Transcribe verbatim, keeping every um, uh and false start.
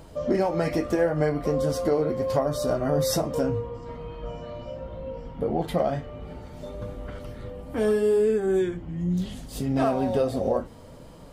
we don't make it there, maybe we can just go to Guitar Center or something. But we'll try. See, Natalie doesn't work.